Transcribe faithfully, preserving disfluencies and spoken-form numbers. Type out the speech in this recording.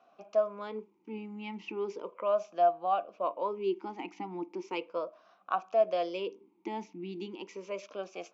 Entitlement premiums rose across the board for all vehicles except motorcycles after the latest bidding exercise closed yesterday.